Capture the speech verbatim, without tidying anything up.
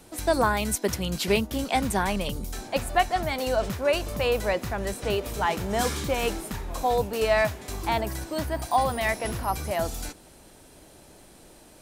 the lines between drinking and dining. Expect a menu of great favorites from the States like milkshakes, cold beer, and exclusive all-American cocktails.